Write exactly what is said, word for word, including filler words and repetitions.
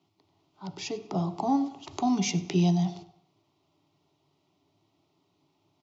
Обшить балкон с помощью пены.